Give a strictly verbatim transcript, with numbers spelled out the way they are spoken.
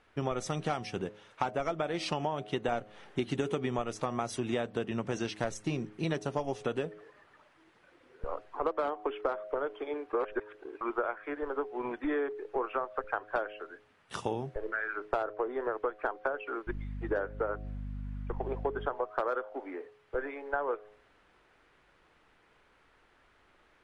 بیمارستان کم شده. حداقل برای شما که در یکی دو تا بیمارستان مسئولیت دارین و پزشک هستین این اتفاق افتاده؟ حالا به هم خوشبختانه تو این روز اخیری مثلا ورودی اورژانس ها کمتر شده. خب یعنی مریض سرپایی مقدار کمتر شده، روز بیست درصد، که خب این خودش هم باز خبر خوبیه، ولی این نباید